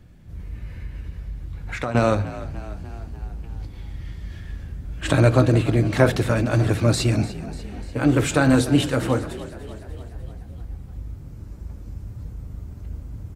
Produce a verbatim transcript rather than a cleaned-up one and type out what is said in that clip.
Steiner... Steiner konnte nicht genügend Kräfte für einen Angriff massieren. Der Angriff Steiner ist nicht erfolgt.